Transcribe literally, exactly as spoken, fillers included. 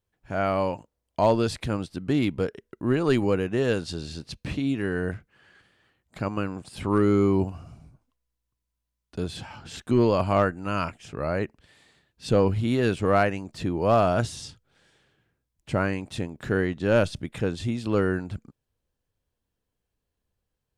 how all this comes to be. But really what it is, is it's Peter coming through this school of hard knocks, right? So he is writing to us, trying to encourage us, because he's learned